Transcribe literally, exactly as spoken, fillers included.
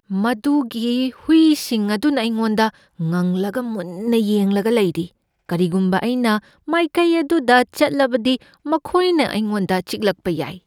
ꯃꯗꯨꯒꯤ ꯍꯨꯏꯁꯤꯡ ꯑꯗꯨꯅ ꯑꯩꯉꯣꯟꯗ ꯉꯪꯂꯒ ꯃꯨꯟꯅ ꯌꯦꯡꯂꯒ ꯂꯩꯔꯤ꯫ ꯀꯔꯤꯒꯨꯝꯕ ꯑꯩꯅ ꯃꯥꯏꯀꯩ ꯑꯗꯨꯗ ꯆꯠꯂꯕꯗꯤ ꯃꯈꯣꯏꯅ ꯑꯩꯉꯣꯟꯗ ꯆꯤꯛꯂꯛꯄ ꯌꯥꯏ꯫